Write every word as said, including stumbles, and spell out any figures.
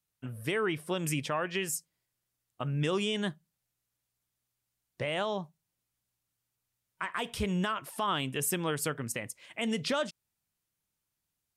very flimsy charges. A million bail? I, I cannot find a similar circumstance. And the judge